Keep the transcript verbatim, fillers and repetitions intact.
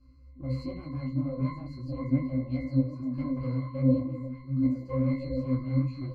Усилия должны увязываться с развитием девственных систем здравоохранения, предоставляющих всеобъемлющую